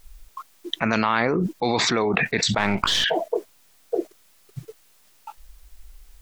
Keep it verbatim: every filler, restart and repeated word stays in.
and the Nile overflowed its banks.